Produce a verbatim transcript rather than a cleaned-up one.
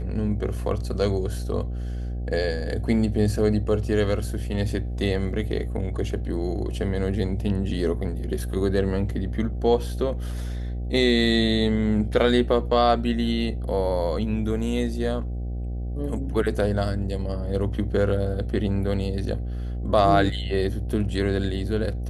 non per forza ad agosto, eh, quindi pensavo di partire verso fine settembre, che comunque c'è più, c'è meno gente in giro, quindi riesco a godermi anche di più il posto. E tra le papabili ho Indonesia oppure Thailandia, ma ero più per, per Indonesia, Bali e tutto il giro delle isolette.